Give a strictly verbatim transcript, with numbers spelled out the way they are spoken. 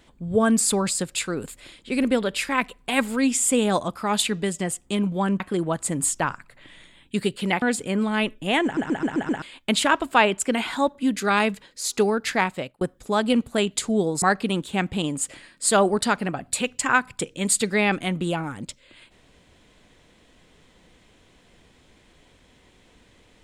one source of truth. You're going to be able to track every sale across your business in one, exactly what's in stock. You could connect inline and and Shopify, it's going to help you drive store traffic with plug and play tools, marketing campaigns. So we're talking about TikTok to Instagram and beyond.